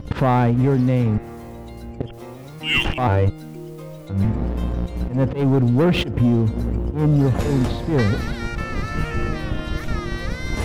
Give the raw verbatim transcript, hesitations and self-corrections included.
Try your name. Try. And that they would worship you in your Holy Spirit.